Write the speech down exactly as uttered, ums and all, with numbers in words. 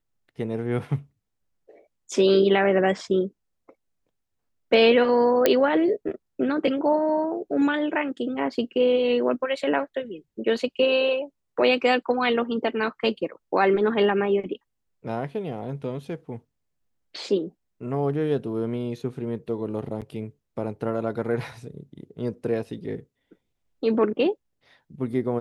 Qué nervio. Sí, la verdad sí. Pero igual no tengo un mal ranking, así que igual por ese lado estoy bien. Yo sé que voy a quedar como en los internados que quiero, o al menos en la mayoría. Ah, genial, entonces, pues. Sí. No, yo ya tuve mi sufrimiento con los rankings para entrar a la carrera sí, y, y entré, así que. ¿Y por qué? Porque como